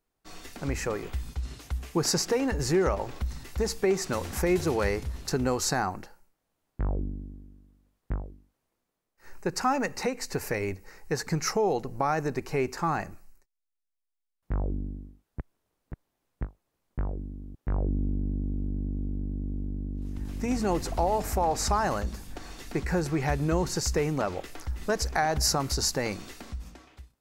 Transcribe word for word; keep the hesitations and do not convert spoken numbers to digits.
Let me show you. With sustain at zero, this bass note fades away to no sound. The time it takes to fade is controlled by the decay time. These notes all fall silent because we had no sustain level. Let's add some sustain.